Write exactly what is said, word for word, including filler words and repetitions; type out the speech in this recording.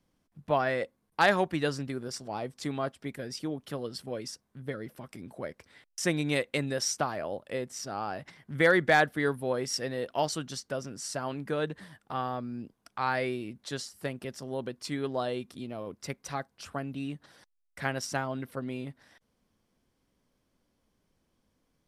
but I hope he doesn't do this live too much because he will kill his voice very fucking quick. Singing it in this style. It's uh, very bad for your voice, and it also just doesn't sound good. Um, I just think it's a little bit too, like, you know, TikTok trendy kind of sound for me.